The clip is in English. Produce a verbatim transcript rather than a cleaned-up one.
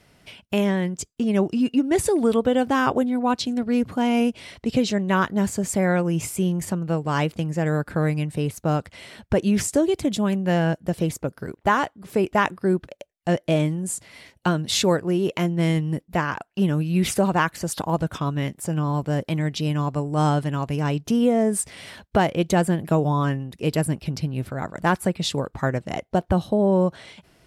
And, you know, you, you miss a little bit of that when you're watching the replay because you're not necessarily seeing some of the live things that are occurring in Facebook, but you still get to join the, the Facebook group. That, that group uh, ends um, shortly. And then that, you know, you still have access to all the comments and all the energy and all the love and all the ideas, but it doesn't go on. It doesn't continue forever. That's like a short part of it. But the whole